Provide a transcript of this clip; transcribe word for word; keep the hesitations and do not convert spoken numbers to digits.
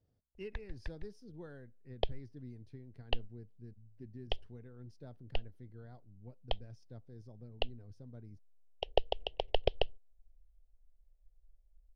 It is. So this is where it, it pays to be in tune kind of with the, the Diz Twitter and stuff and kind of figure out what the best stuff is. Although, you know, somebody's